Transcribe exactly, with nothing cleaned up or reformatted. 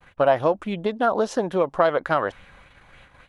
but I hope you did not listen to a private conversation.